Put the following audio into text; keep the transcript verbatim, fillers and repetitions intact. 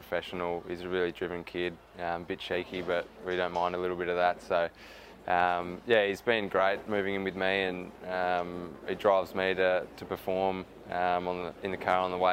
Professional, he's a really driven kid, um, a bit cheeky, but we don't mind a little bit of that. So um, yeah, he's been great moving in with me, and um, it drives me to, to perform um, on the, in the car on the way